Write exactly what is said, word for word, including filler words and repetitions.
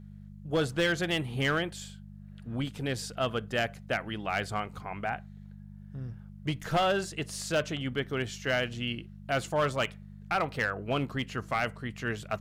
was there's an inherent weakness of a deck that relies on combat. Hmm. Because it's such a ubiquitous strategy as far as, like, I don't care, one creature, five creatures, a